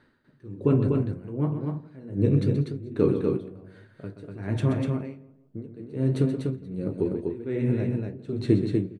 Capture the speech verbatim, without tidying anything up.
Tướng quân quân được đúng không? Hay là những chương trình kiểu kiểu trái cho cho những cái chương trình của của vê hay là chương trình